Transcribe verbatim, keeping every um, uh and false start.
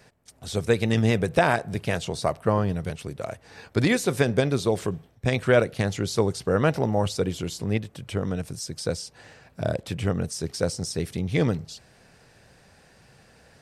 So if they can inhibit that, the cancer will stop growing and eventually die. But the use of fenbendazole for pancreatic cancer is still experimental, and more studies are still needed to determine if it's success, uh, to determine its success and safety in humans.